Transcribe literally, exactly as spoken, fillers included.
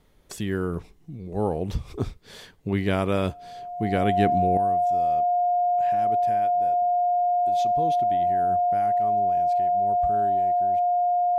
healthier world, we gotta we gotta get more of the habitat that is supposed to be here back on the landscape, more prairie acres.